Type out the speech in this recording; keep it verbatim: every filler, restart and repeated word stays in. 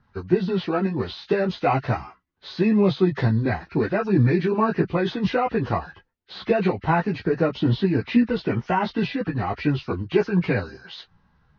The business running with Stamps dot com. Seamlessly connect with every major marketplace and shopping cart. Schedule package pickups and see the cheapest and fastest shipping options from different carriers.